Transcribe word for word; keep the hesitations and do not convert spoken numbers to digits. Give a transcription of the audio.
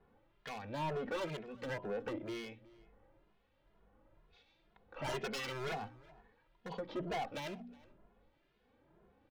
ก่อนหน้านี้ก็เห็นตัวปกติดีใครจะไปรู้ล่ะว่าเขาคิดแบบนั้น